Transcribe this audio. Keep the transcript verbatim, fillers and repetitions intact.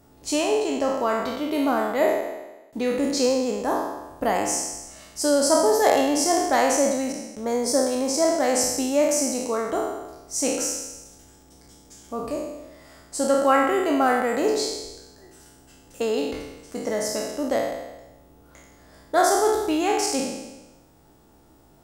change in the quantity demanded due to change in the price. So suppose the initial price, as we mentioned, initial price P X is equal to six. Okay. So the quantity demanded is eight with respect to that. Now suppose P X